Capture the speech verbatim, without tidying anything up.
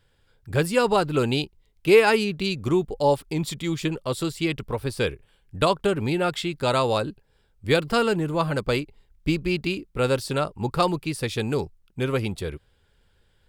ఘజియాబాద్ లోని KIET group of institution associate professor doctor Meenakshi Karawal వ్యర్థాల నిర్వహణపై పిపిటి, ప్రదర్శన, ముఖాముఖి సెషన్ను నిర్వహించారు.